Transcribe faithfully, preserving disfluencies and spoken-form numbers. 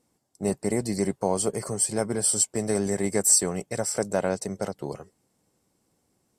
Nei periodi di riposo è consigliabile sospendere le irrigazioni e raffreddare la temperatura.